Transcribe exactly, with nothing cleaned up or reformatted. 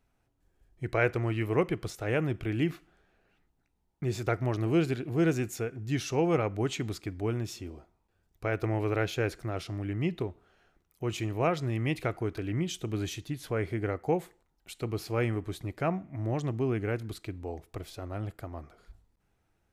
И поэтому в Европе постоянный прилив, если так можно выразиться, дешевой рабочей баскетбольной силы. Поэтому, возвращаясь к нашему лимиту, очень важно иметь какой-то лимит, чтобы защитить своих игроков, чтобы своим выпускникам можно было играть в баскетбол в профессиональных командах.